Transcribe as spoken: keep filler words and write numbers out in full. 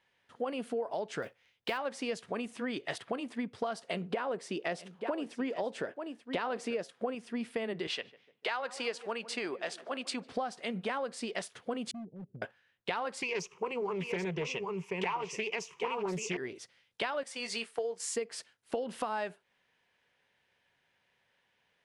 twenty-four Ultra, Galaxy S twenty-three, S twenty-three Plus, and Galaxy S twenty-three Ultra, Galaxy S twenty-three Fan Edition, Galaxy S twenty-two, S twenty-two Plus, and Galaxy S twenty-two Ultra, Galaxy S twenty-one Fan Edition, Galaxy S twenty-one Series, Galaxy Z Fold six, Fold five,